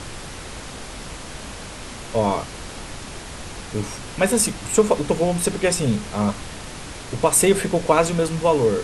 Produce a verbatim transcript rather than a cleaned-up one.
Ó, eu, mas assim, se eu, eu tô falando pra você porque assim, a, o passeio ficou quase o mesmo valor.